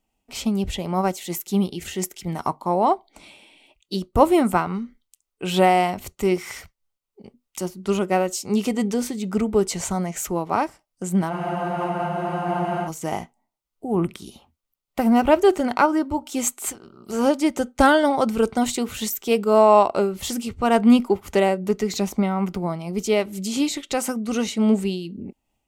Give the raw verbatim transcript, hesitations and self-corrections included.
się nie przejmować wszystkimi i wszystkim naokoło. I powiem Wam, że w tych, co tu dużo gadać, niekiedy dosyć grubo ciosanych słowach znalazłem ulgi. Tak naprawdę ten audiobook jest w zasadzie totalną odwrotnością wszystkiego, wszystkich poradników, które dotychczas miałam w dłoniach. Wiecie, w dzisiejszych czasach dużo się mówi